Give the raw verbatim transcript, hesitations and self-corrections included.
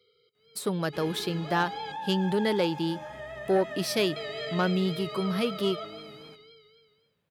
ꯑꯃꯁꯨꯡ ꯃꯇꯧꯁꯤꯡꯗ ꯍꯤꯡꯗꯨꯅ ꯂꯩꯔꯤ, ꯄꯣꯞ ꯏꯁꯩ, ꯃꯃꯤꯒꯤ ꯀꯨꯝꯍꯩꯒꯤ